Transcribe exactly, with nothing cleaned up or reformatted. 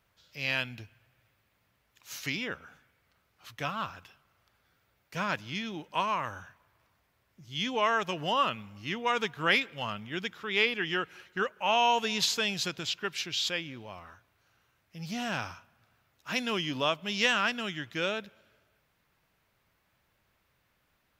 and fear of God. God, you are, you are the one. You are the great one. You're the creator. You're, you're all these things that the scriptures say you are. And yeah, I know you love me. Yeah, I know you're good.